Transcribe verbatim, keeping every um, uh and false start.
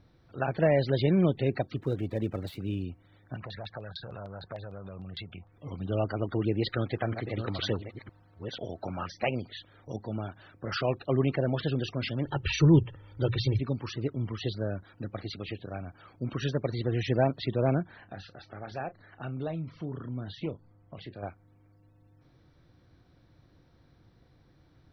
L'altre és la gent no té cap tipus de criteri per decidir en què es gasta les, la despesa del, del municipi. O millor l'alcalde el que hauria de dir és que no té tant criteri com el seu, o com els tècnics, o com a... però això l'únic que demostra és un desconeixement absolut del que significa un procés, un procés de, de participació ciutadana. Un procés de participació ciutadana, ciutadana es, està basat en la informació al ciutadà.